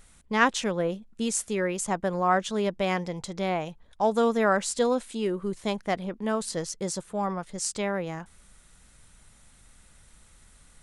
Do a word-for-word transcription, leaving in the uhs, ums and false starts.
Naturally, these theories have been largely abandoned today, although there are still a few who think that hypnosis is a form of hysteria.